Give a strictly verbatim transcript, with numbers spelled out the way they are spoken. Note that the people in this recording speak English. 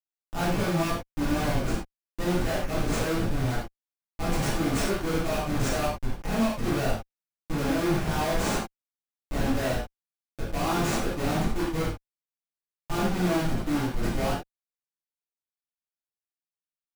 I came up, you know, in that conversation, and I was feeling so good about myself to come up to the, to the new house, and uh, the bonds that the young people, I'm going to do is what